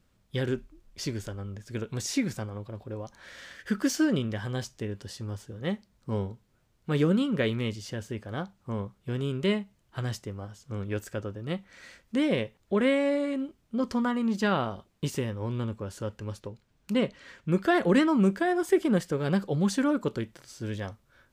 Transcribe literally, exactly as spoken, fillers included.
やる仕草なんですけど、まあ、仕草なのかなこれは。複数人で話してるとしますよね。うん。まあよにんがイメージしやすいかな。うん。よにんで話してます。うん。四つ角でね。で、俺の隣にじゃあ異性の女の子が座ってますと。で、向かい、俺の向かいの席の人がなんか面白いこと言ったとするじゃん。